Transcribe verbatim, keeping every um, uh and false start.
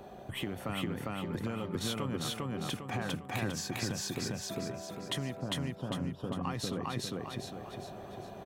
Human family, family was no longer strong enough, strong enough to parent, parent kids successfully. successfully. Too many parents, too many parents, isolated. isolated.